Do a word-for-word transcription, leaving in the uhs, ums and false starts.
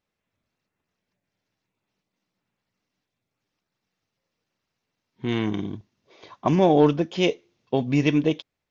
Hmm. Ama oradaki o birimdeki